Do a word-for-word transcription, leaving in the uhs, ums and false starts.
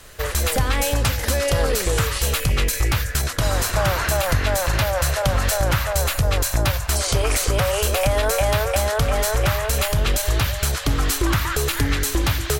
six a.m.